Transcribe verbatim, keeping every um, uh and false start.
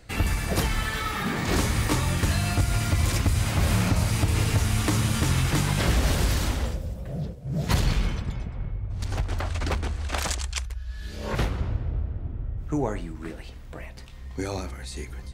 Who are you really, Brandt? We all have our secrets.